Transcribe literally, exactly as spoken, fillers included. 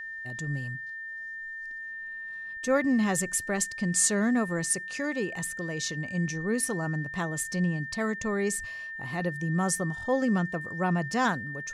Adumim. Jordan has expressed concern over a security escalation in Jerusalem and the Palestinian territories ahead of the Muslim holy month of Ramadan, which